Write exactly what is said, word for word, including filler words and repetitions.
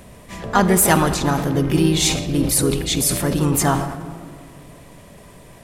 adesea măcinată de griji, lipsuri și suferință.